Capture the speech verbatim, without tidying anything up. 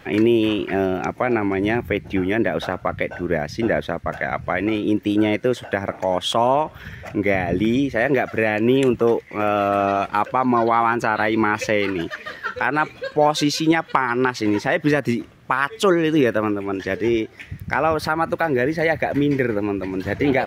Ini eh, apa namanya, videonya ndak usah pakai durasi, ndak usah pakai apa. Ini intinya itu sudah rekoso nggali. Saya nggak berani untuk eh, apa mewawancarai Mas ini karena posisinya panas. Ini saya bisa dipacul itu ya teman-teman. Jadi kalau sama tukang gali saya agak minder teman-teman. Jadi nggak